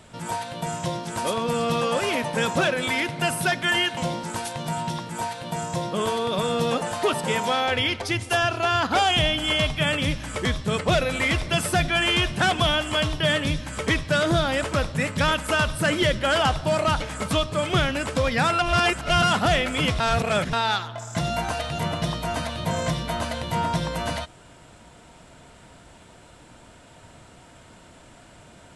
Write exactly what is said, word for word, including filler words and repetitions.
हो इथं भरली तर सगळी हो कुसकेवाडीची तर आहे ये गणी इथं भरली तर सगळी धमाल मंडळी इथं हाय प्रत्येकाचाच ये गळा तोरा जो तो म्हणतो याला माहित आहे मी अर्हा